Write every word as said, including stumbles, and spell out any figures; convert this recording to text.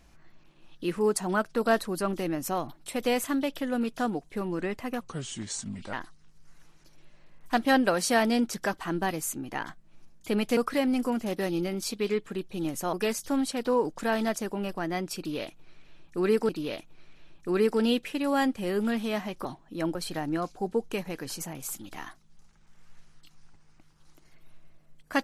이후 정확도가 조정되면서 최대 삼백 킬로미터 목표물을 타격할 수 있습니다. 한편 러시아는 즉각 반발했습니다. 드미트리 크렘린궁 대변인은 십일 일 브리핑에서 북의 스톰 섀도우 우크라이나 제공에 관한 질의에 우리 군이 우리 군이 필요한 대응을 해야 할 거 이런 것이라며 보복 계획을 시사했습니다.